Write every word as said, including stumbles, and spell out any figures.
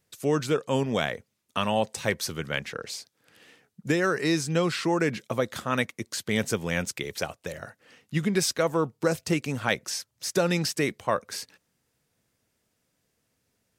forge their own way on all types of adventures. There is no shortage of iconic, expansive landscapes out there. You can discover breathtaking hikes, stunning state parks,